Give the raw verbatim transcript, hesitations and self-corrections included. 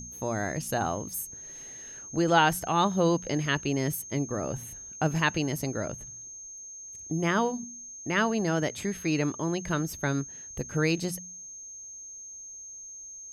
for ourselves. We lost all hope and happiness and growth, of happiness and growth. Now, now we know that true freedom only comes from the courageous